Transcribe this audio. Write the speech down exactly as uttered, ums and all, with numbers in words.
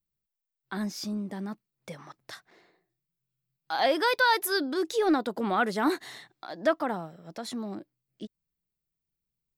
安心だなって思った。意外とあいつ不器用なとこもあるじゃん。だから私も